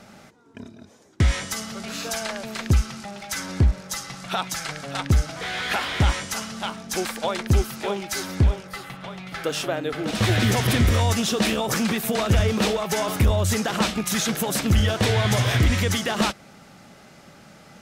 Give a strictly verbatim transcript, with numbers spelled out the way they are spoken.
Ha, ha, ha, ha, puff oink, puff oink, der Schweinehund. Ich hab den Braten schon gerochen, bevor er im Rohr war. Auf Gras in der Hacken zwischen Pfosten wie ein Dormer. Bin ich wieder Hacken.